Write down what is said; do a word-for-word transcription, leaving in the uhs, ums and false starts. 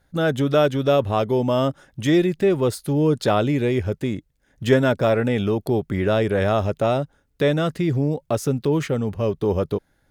ના જુદા જુદા ભાગોમાં જે રીતે વસ્તુઓ ચાલી રહી હતી, જેના કારણે લોકો પીડાઈ રહ્યા હતા, તેનાથી હું અસંતોષ અનુભવતો હતો.